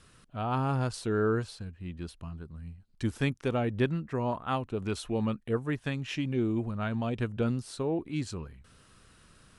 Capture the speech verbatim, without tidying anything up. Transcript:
"Ah, sir," said he despondently, "to think that I didn't draw out of this woman everything she knew when I might have done so easily."